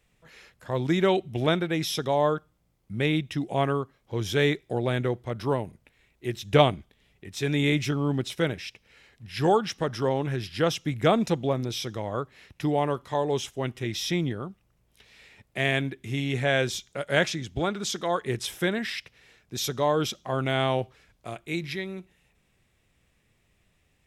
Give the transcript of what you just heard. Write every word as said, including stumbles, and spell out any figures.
Carlito blended a cigar made to honor Jose Orlando Padron. It's done. It's in the aging room. It's finished. George Padron has just begun to blend the cigar to honor Carlos Fuentes Senior And he has, uh, actually, he's blended the cigar. It's finished. The cigars are now uh, aging.